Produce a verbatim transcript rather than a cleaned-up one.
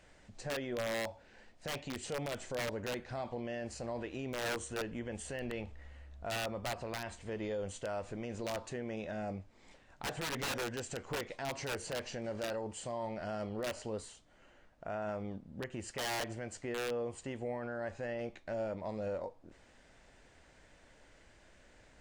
tell you all, thank you so much for all the great compliments and all the emails that you've been sending um, about the last video and stuff. It means a lot to me. Um, I threw together just a quick outro section of that old song, um, Restless. Um, Ricky Skaggs, Vince Gill, Steve Wariner, I think, um, on the